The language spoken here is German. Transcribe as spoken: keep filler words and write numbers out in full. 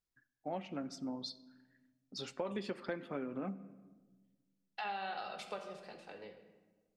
Orangenangstmaus. Also sportlich auf keinen Fall, oder? Äh, sportlich auf keinen Fall, nee.